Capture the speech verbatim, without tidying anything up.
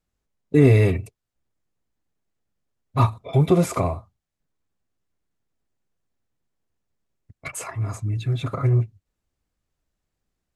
ええ、あ、本当ですか？かかります。めちゃめちゃかかります。